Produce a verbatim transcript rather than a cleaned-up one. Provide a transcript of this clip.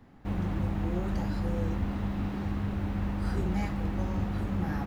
โอ้แต่คือคือแม่คุณก็เพิ่งมา